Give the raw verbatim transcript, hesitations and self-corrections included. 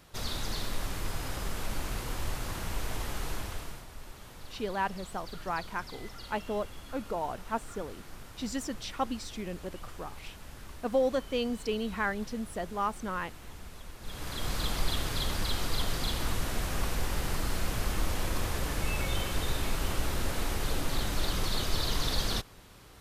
She allowed herself a dry cackle. I thought, oh God, how silly. She's just a chubby student with a crush. Of all the things Deanie Harrington said last night,